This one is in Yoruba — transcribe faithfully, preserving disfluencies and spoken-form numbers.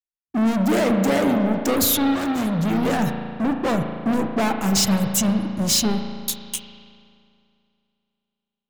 Niger jẹ́ ìlú tó súnmọ́ Nàìjíríà púpọ̀ nípa àṣà àti ìṣe.